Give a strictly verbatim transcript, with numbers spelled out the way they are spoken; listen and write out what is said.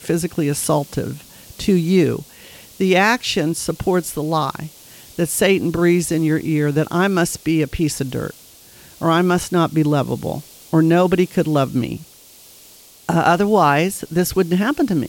physically assaultive to you, the action supports the lie that Satan breathes in your ear that I must be a piece of dirt, or I must not be lovable, or nobody could love me. Uh, otherwise, this wouldn't happen to me.